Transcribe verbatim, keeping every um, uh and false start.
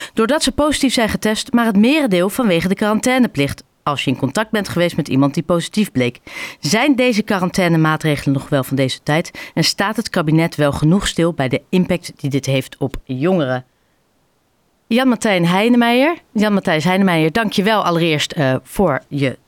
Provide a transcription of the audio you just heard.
doordat ze positief zijn getest, maar het merendeel vanwege de quarantaineplicht, als je in contact bent geweest met iemand die positief bleek. Zijn deze quarantainemaatregelen nog wel van deze tijd en staat het kabinet wel genoeg stil bij de impact die dit heeft op jongeren? Jan Martijn Heinemeijer, Jan Matthijs Heinemeijer, dank je wel allereerst uh, voor je